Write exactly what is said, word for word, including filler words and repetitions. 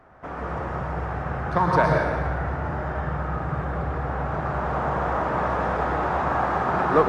Contact. Look.